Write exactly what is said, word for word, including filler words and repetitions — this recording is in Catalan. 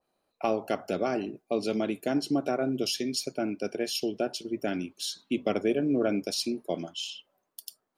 Al capdavall, els americans mataren dos-cents setanta-tres soldats britànics i perderen noranta-cinc homes.